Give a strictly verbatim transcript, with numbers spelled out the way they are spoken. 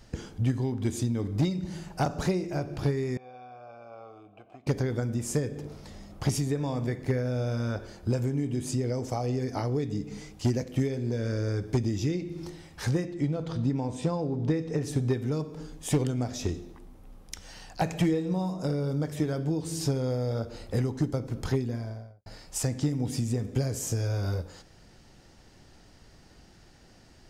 du groupe de Sinocdine. Après, après euh, depuis quatre-vingt-dix-sept, précisément avec euh, la venue de Sir Raouf Awedi, qui est l'actuel euh, P D G, une autre dimension où elle se développe sur le marché. Actuellement, euh, Maxwell à Bourse, euh, elle occupe à peu près la cinquième ou sixième place euh,